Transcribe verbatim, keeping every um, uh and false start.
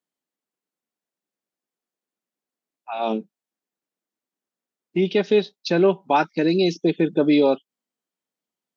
हाँ, ठीक है फिर चलो बात करेंगे इस पे फिर कभी और।